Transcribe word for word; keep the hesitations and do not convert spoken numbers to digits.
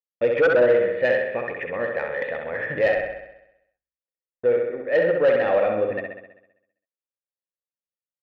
Like, Joe Biden said fucking Jamar's down there somewhere. Yeah. So, as of right now, what I'm looking at